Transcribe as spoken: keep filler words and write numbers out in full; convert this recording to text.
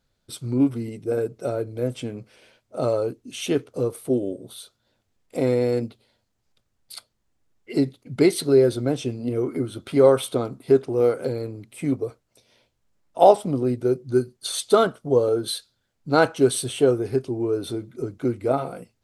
this movie that I mentioned, uh, Ship of Fools. And it basically, as I mentioned, you know, it was a P R stunt, Hitler and Cuba. Ultimately, the, the stunt was not just to show that Hitler was a, a good guy,